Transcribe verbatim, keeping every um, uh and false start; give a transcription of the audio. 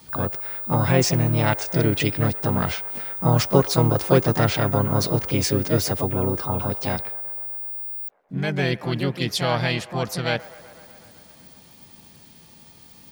A helyszínen járt Törőcsik Nagy Tamás. A Sportszombat folytatásában az ott készült összefoglalót hallhatják. Nedejko Gyukic a helyi sportszövet